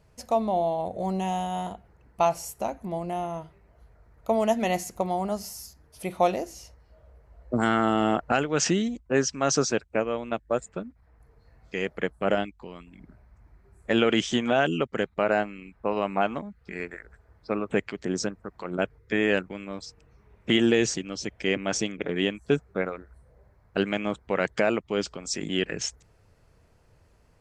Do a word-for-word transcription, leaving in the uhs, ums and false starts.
Es como una pasta, como una, como unas menes, como unos frijoles. Ah, algo así es más acercado a una pasta que preparan con el original, lo preparan todo a mano, que solo sé que utilizan chocolate, algunos chiles y no sé qué más ingredientes, pero al menos por acá lo puedes conseguir este.